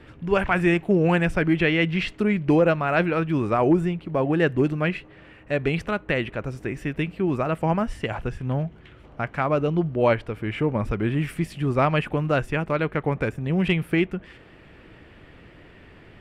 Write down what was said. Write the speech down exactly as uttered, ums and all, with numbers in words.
do rapaziada aí com Honra nessa build aí é destruidora, maravilhosa de usar. Usem que o bagulho é doido, mas é bem estratégica, tá? Você tem que usar da forma certa, senão acaba dando bosta, fechou, mano? Essa build é difícil de usar, mas quando dá certo, olha o que acontece. Nenhum gen feito